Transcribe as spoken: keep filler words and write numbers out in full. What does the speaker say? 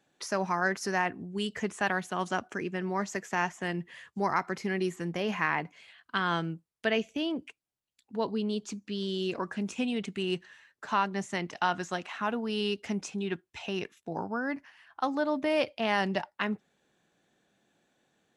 so hard so that we could set ourselves up for even more success and more opportunities than they had. Um, but I think what we need to be or continue to be cognizant of is like, how do we continue to pay it forward a little bit? And I'm